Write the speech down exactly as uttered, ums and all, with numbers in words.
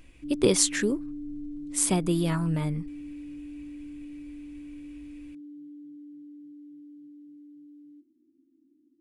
"It is true," said the young man.